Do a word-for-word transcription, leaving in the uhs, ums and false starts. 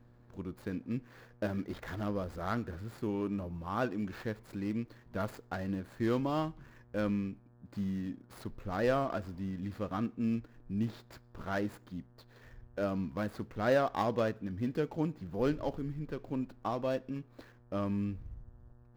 Produzenten. Ähm, ich kann aber sagen, das ist so normal im Geschäftsleben, dass eine Firma ähm, die Supplier, also die Lieferanten, nicht preisgibt. Ähm, weil Supplier arbeiten im Hintergrund, die wollen auch im Hintergrund arbeiten. Ähm,